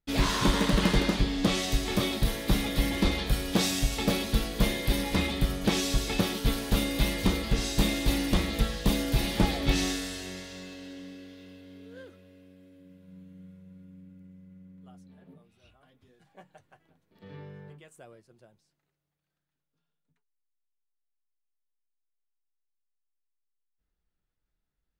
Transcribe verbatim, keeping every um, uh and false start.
It gets that way sometimes.